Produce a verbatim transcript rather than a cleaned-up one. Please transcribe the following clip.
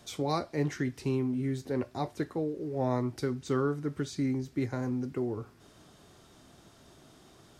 SWAT entry team used an optical wand to observe the proceedings behind the door.